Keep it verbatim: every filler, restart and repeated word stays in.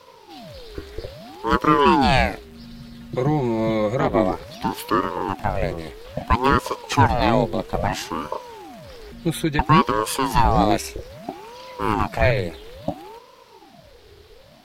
Направление. Рум Грабово. В сторону направления. Поднялся черное облако большое. Ну, судя по этому, все взорвалось. На краю.